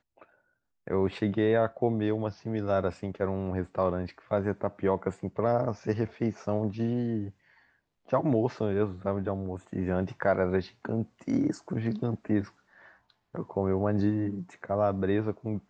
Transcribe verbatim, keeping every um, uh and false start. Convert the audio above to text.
Eu cheguei a comer uma similar, assim, que era um restaurante que fazia tapioca, assim, pra ser refeição de, de almoço mesmo, sabe? De almoço, de janta, e, cara, era gigantesco, gigantesco. Eu comi uma de, de calabresa com